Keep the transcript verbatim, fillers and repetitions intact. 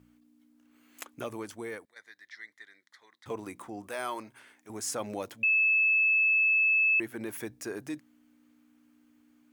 In other words, where whether the drink didn't to- totally cool down, it was somewhat, even if it uh, did